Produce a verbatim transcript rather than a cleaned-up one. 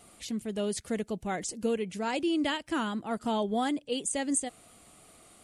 For those critical parts, go to Dryden dot com or call one eight seven seven